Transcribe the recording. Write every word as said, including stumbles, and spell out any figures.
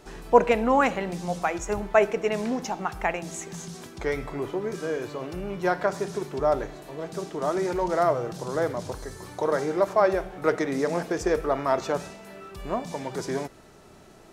porque no es el mismo país, es un país que tiene muchas más carencias. Que incluso son ya casi estructurales, son estructurales y es lo grave del problema, porque corregir la falla requeriría una especie de plan Marshall, ¿no? Como que si